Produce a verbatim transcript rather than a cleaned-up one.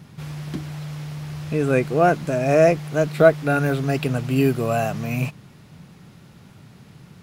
He's like, what the heck? That truck down there's making a bugle at me.